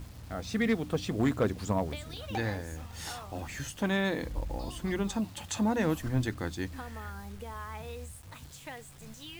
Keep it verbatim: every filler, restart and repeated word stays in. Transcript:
십일 위부터 십오 위까지 구성하고 있습니다. 네, 어, 휴스턴의 어, 승률은 참 처참하네요. 지금 현재까지.